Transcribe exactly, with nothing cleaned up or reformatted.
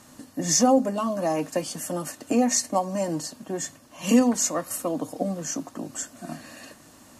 zo belangrijk dat je vanaf het eerste moment dus heel zorgvuldig onderzoek doet. Ja.